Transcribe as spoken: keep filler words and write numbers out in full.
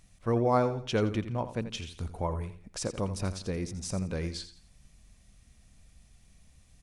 For a while, Joe did not venture to the quarry, except on Saturdays and Sundays.